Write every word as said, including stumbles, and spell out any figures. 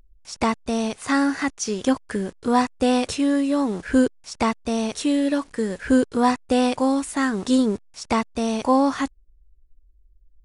下手さんはち玉、上手きゅうよん歩、下手きゅうろく歩、上手ごさん銀、下手ごはち